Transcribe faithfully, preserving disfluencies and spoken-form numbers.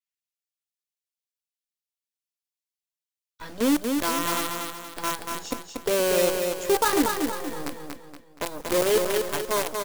아니, 나, 나 이십 대 초반 어, 여행을 가서